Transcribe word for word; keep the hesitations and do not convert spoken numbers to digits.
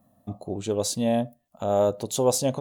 že vlastně to, co vlastně jako